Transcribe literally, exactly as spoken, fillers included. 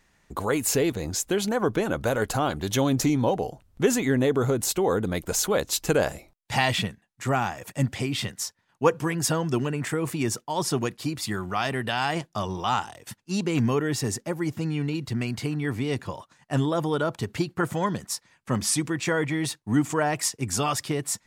Great savings. There's never been a better time to join T-Mobile. Visit your neighborhood store to make the switch today. Passion, drive, and patience. What brings home the winning trophy is also what keeps your ride or die alive. eBay Motors has everything you need to maintain your vehicle and level it up to peak performance. From superchargers, roof racks, exhaust kits,